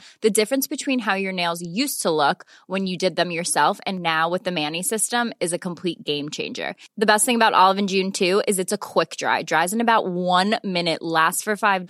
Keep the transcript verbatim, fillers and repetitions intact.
The difference between how your nails used to look when you did them yourself and now with the Mani system is a complete game changer. The best thing about Olive and June too is it's a quick dry. Dries in about one minute, lasts for five